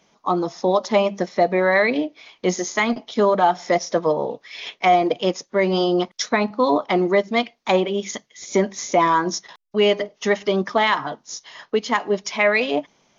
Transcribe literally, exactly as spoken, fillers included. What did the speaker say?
on the fourteenth of February is the Saint Kilda Festival, and it's bringing tranquil and rhythmic eighties synth sounds with Drifting Clouds. We chat with Terry